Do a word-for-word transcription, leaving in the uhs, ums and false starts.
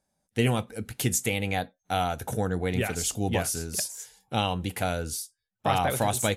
they didn't want kids standing at uh, the corner waiting yes, for their school buses yes, yes. Um, because uh, Frostbite, Frostbite